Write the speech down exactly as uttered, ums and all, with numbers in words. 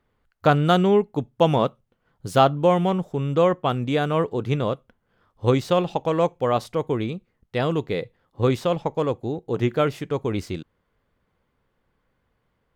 কান্নানুৰ কুপ্পমত জাতবৰ্মন সুন্দৰ পাণ্ডিয়ানৰ অধীনত হৈসলসকলক পৰাস্ত কৰি তেওঁলোকে হৈসলসকলকো অধিকাৰচ্যুত কৰিছিল।